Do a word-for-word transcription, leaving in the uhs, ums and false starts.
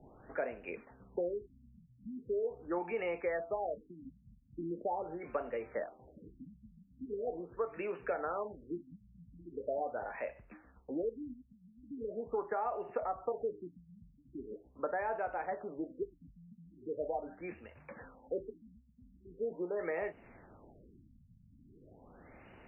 करेंगे। तो तो योगी ने एक ऐसा मिसाल ही बन गई है। रिश्वत ली, उसका नाम बताया जा रहा है। योगी नहीं सोचा उस अफसर को बताया जाता है कि दो हजार इक्कीस में जिले में